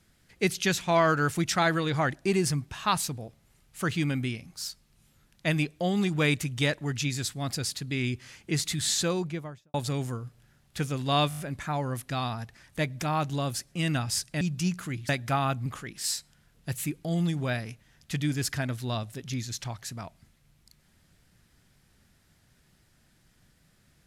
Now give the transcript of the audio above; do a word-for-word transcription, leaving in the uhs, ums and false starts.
it's just hard, or if we try really hard. It is impossible for human beings. And the only way to get where Jesus wants us to be is to so give ourselves over to the love and power of God that God loves in us, and we decrease, that God increase. That's the only way to do this kind of love that Jesus talks about.